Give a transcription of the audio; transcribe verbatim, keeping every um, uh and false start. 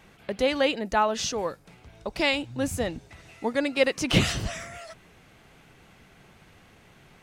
A day late and a dollar short. Okay, listen, we're gonna get it together.